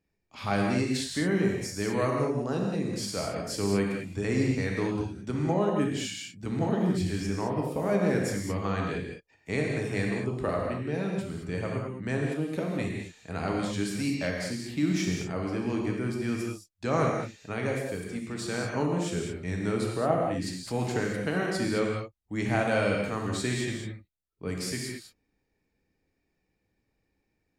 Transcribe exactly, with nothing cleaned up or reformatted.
highly experienced. They were on the lending side. So like they handled the mortgage, the mortgages and all the financing behind it. And they handled the property management. They have a management company. And I was just the execution. I was able to get those deals done. And I got fifty percent ownership in those properties. Full transparency though, we had a conversation like six